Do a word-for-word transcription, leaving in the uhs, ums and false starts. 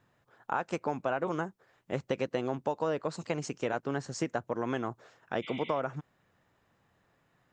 a que comprar una este, que tenga un poco de cosas que ni siquiera tú necesitas, por lo menos. Hay computadoras